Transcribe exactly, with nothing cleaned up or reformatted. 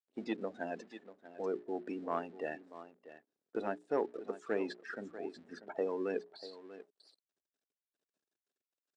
he did not add, or it will be my death. But I felt that the phrase trembled in his pale lips.